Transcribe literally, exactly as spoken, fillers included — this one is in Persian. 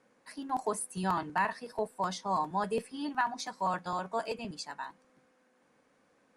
برخی نخستیان، برخی خفاشها، ماده فیل و موش خاردار قاعده میشوند.